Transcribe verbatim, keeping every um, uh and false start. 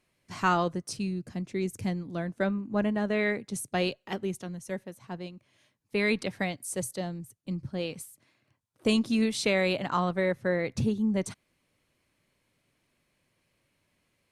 how the two countries can learn from one another, despite, at least on the surface, having very different systems in place. Thank you, Sherry and Oliver, for taking the time